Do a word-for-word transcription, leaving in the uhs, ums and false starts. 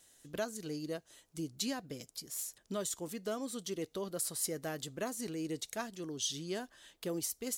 Brasileira de Diabetes. Nós convidamos o diretor da Sociedade Brasileira de Cardiologia, que é um especialista